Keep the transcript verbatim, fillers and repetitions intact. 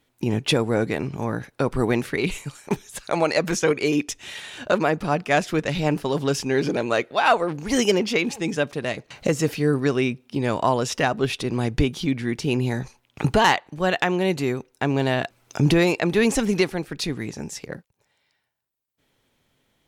you know, Joe Rogan or Oprah Winfrey. I'm on episode eight of my podcast with a handful of listeners, and I'm like, wow, we're really going to change things up today. As if you're really, you know, all established in my big, huge routine here. But what I'm going to do, I'm going to, I'm doing, I'm doing something different for two reasons here.